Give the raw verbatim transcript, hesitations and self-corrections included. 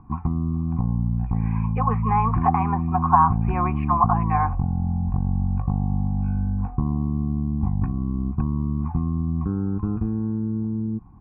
It was named for Amos McLeod, the original owner.